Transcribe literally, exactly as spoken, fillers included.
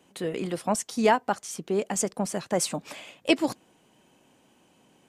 Île-de-France qui a participé à cette concertation. Et pour